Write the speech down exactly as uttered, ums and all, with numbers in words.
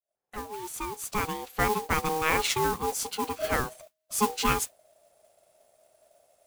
A recent study funded by the National Institute of Health suggests